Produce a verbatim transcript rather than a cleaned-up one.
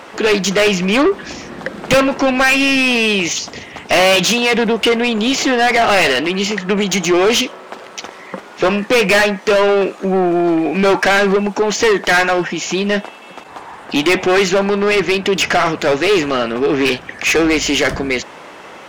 aí de dez mil. Estamos com mais é, dinheiro do que no início, né, galera? No início do vídeo de hoje. Vamos pegar então o, o meu carro, vamos consertar na oficina. E depois vamos no evento de carro, talvez, mano. Vou ver. Deixa eu ver se já começou.